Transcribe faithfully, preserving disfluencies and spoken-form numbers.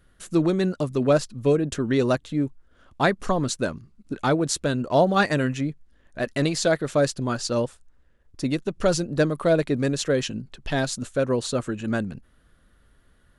If the women of the West voted to re-elect you, I promised them that I would spend all my energy, at any sacrifice to myself, to get the present Democratic administration to pass the federal suffrage amendment.